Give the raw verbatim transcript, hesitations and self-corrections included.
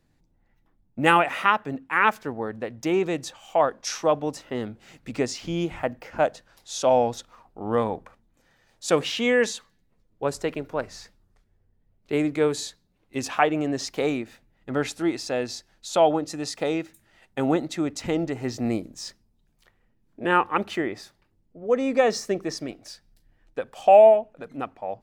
Now it happened afterward that David's heart troubled him because he had cut Saul's robe. So here's what's taking place. David goes, is hiding in this cave. In verse three it says, Saul went to this cave and went to attend to his needs. Now I'm curious, what do you guys think this means? That Paul, that, not Paul,